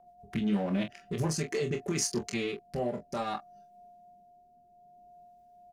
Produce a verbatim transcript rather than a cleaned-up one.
opinione, e forse ed è questo che porta